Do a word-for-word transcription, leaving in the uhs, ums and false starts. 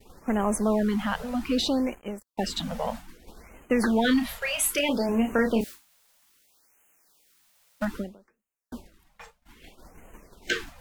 Cornell's Lower Manhattan location is questionable. There's one freestanding birthday Parkwood location.